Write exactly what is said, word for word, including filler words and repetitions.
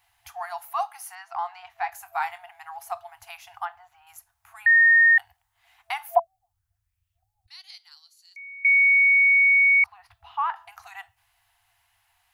tutorial focuses on the effects of vitamin and mineral supplementation on disease prevention. And meta-analysis included pot included